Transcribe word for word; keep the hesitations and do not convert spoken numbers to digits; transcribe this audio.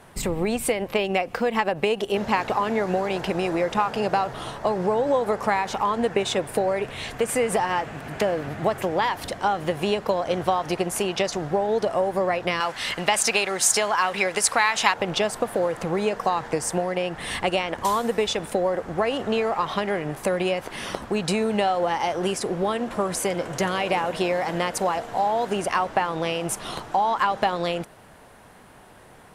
A recent thing that could have a big impact on your morning commute. We are talking about a rollover crash on the Bishop Ford. This is uh, the what's left of the vehicle involved. You can see just rolled over right now. Investigators still out here. This crash happened just before three o'clock this morning. Again, on the Bishop Ford, right near one hundred thirtieth. We do know uh, at least one person died out here, and that's why all these outbound lanes, all outbound lanes.